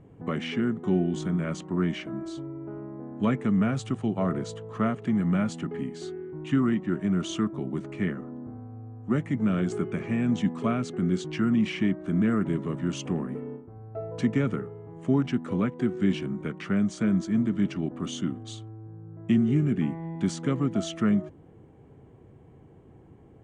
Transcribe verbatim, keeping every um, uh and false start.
by shared goals and aspirations. Like a masterful artist crafting a masterpiece, curate your inner circle with care. Recognize that the hands you clasp in this journey shape the narrative of your story. Together, forge a collective vision that transcends individual pursuits. In unity, discover the strength